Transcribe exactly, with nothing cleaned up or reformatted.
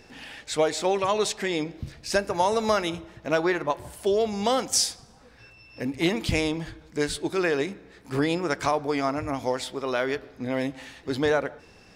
So I sold all this cream, sent them all the money, and I waited about four months. And in came this ukulele, green with a cowboy on it and a horse with a lariat and everything. It was made out of